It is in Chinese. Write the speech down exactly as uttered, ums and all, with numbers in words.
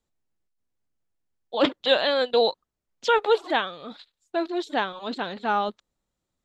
我觉得我最不想最不想，我想一下哦，